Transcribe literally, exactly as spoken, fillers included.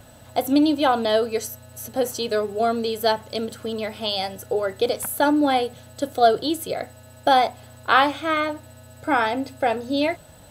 As many of y'all know, you're supposed to either warm these up in between your hands or get it some way to flow easier. But I have primed from here